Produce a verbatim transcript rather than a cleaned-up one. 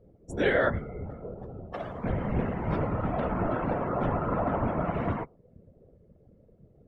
It's there.